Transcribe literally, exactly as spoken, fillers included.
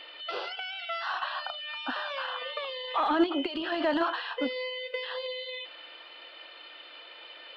অনেক দেরি হয়ে গেল।